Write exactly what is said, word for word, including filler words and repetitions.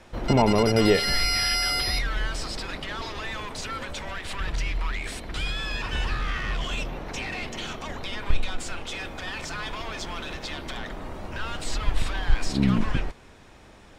Come on, man, what the hell yet?